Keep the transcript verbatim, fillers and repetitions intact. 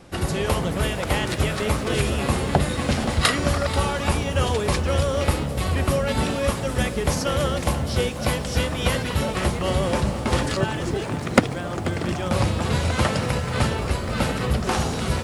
Till the Atlantic had to get me clean. We were a party and always drunk. Before I knew it, the wreckage sunk. Shake, trip, shimmy, and we took it fun. Everybody's making to the ground, derby jump.